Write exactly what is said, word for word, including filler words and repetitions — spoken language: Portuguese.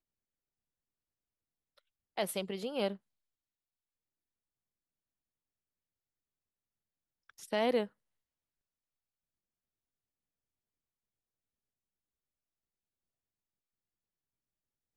É sempre dinheiro. Sério?